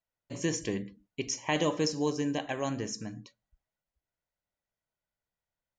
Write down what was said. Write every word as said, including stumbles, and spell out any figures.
Existed, its head office was in the arrondissement.